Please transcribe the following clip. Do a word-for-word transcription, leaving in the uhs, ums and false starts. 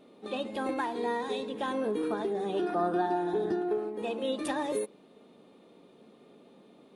They don't buy like the gamu kwa gai kola. They be toys.